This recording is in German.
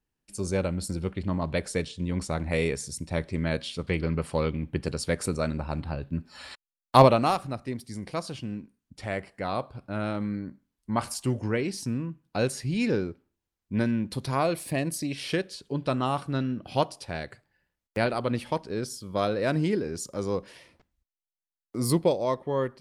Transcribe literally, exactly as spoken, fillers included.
so sehr, da müssen sie wirklich nochmal Backstage den Jungs sagen, hey, es ist ein Tag-Team-Match, Regeln befolgen, bitte das Wechselsein in der Hand halten. Aber danach, nachdem es diesen klassischen Tag gab, ähm, macht Stu Grayson als Heel einen total fancy Shit und danach einen Hot-Tag, der halt aber nicht hot ist, weil er ein Heel ist. Also super awkward.